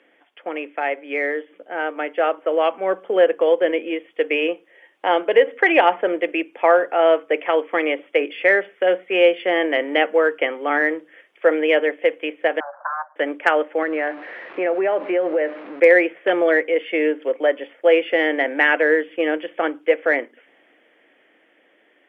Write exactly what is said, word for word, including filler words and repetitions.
twenty-five years. Uh, my job's a lot more political than it used to be, um, but it's pretty awesome to be part of the California State Sheriff's Association and network and learn from the other fifty-seven cops in California. You know, we all deal with very similar issues with legislation and matters, you know, just on different